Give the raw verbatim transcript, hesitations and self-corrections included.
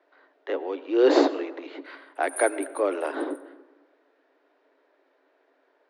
There were years already. I can't recall lah.